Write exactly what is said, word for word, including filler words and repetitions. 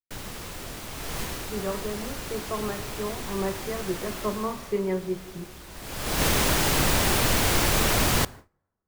Il organise des formations en matière de performance énergétique.